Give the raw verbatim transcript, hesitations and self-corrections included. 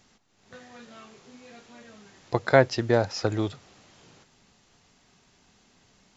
пока тебя салют